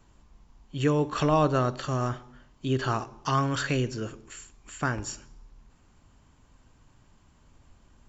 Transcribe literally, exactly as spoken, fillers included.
You closed it on his face.